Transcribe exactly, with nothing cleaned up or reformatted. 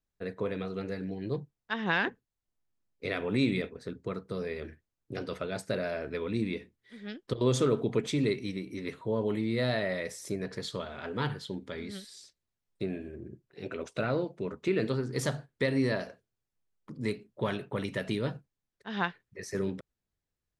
la de cobre más grande del mundo, Ajá. era Bolivia, pues el puerto de Antofagasta era de Bolivia. Ujú, Todo eso lo ocupó Chile y, y dejó a Bolivia eh, sin acceso a- al mar. Es un ujú. país sin- enclaustrado por Chile. Entonces, esa pérdida de cual- cualitativa Ajá. de ser un